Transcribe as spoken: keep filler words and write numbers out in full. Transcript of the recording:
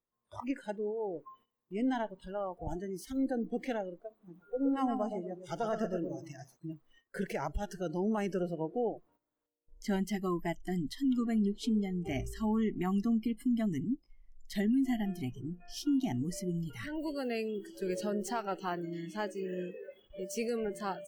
거기 가도 옛날하고 달라갖고 완전히 상전 복회라 그럴까? 뽕나무 맛이 바다 같아지는 것 같아요. 그냥 그렇게 아파트가 너무 많이 들어서 가고. 전차가 오갔던 천구백육십 년대 서울 명동길 풍경은 젊은 사람들에겐 신기한 모습입니다. 한국은행 그쪽에 전차가 다니는 사진이 지금은 자,